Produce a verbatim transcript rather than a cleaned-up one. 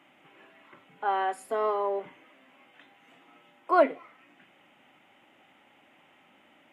Uh, so, good.